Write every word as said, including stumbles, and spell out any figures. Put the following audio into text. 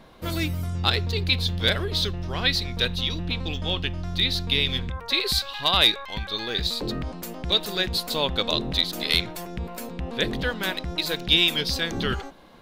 Really, I think it's very surprising that you people voted this game this high on the list. But let's talk about this game. Vectorman is a game centered